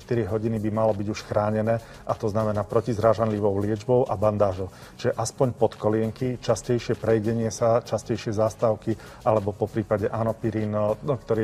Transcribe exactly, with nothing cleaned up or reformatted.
štyri hodiny by malo byť už chránené, a to znamená protizrážanlivou liečbou a bandážou. Čiže aspoň podkolienky, častejšie prejdenie sa, častejšie zástavky, alebo po prípade anopirín, no, ktorý